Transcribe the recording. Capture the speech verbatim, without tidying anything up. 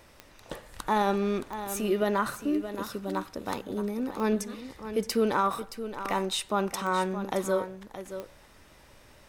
Ähm, sie übernachten, ich übernachte bei ihnen und wir tun auch ganz spontan, also